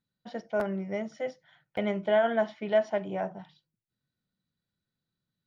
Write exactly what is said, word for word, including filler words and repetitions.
Los estadounidenses penetraron las filas aliadas.